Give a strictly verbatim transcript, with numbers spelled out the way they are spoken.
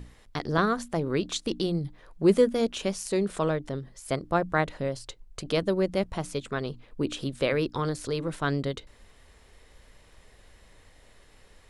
At last they reached the inn, whither their chests soon followed them, sent by Bradhurst, together with their passage money, which he very honestly refunded.